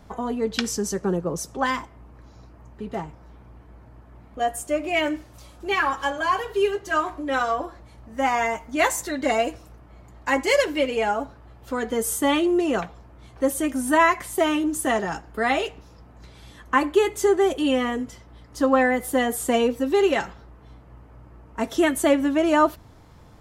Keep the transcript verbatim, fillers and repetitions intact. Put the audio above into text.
All your juices are going to go splat. Be back. Let's dig in. Now, a lot of you don't know that yesterday I did a video for this same meal, this exact same setup, right? I get to the end to where it says save the video. I can't save the video.